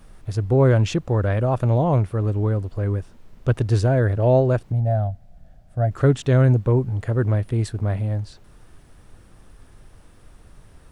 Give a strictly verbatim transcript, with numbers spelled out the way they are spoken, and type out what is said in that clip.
As a boy on shipboard, I had often longed for a little whale to play with, but the desire had all left me now, for I crouched down in the boat and covered my face with my hands.